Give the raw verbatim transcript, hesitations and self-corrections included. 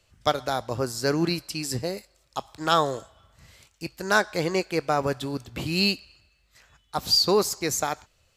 पर्दा बहुत ज़रूरी चीज़ है, अपनाओ। इतना कहने के बावजूद भी अफसोस के साथ